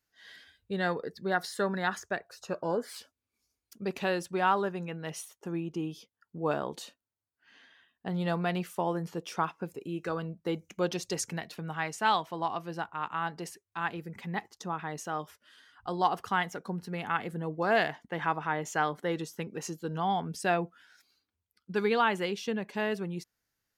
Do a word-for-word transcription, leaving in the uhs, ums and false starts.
you know, it's, we have so many aspects to us because we are living in this three D world. And, you know, many fall into the trap of the ego and they were just disconnected from the higher self. A lot of us are, aren't, dis, aren't even connected to our higher self. A lot of clients that come to me aren't even aware they have a higher self. They just think this is the norm. So the realization occurs when you